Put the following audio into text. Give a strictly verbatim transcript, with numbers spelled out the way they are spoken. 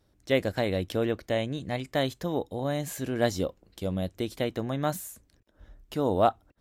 ジャイカ 海外協力隊になりたい人を応援するラジオ、今日もやっていきたいと思います。今日は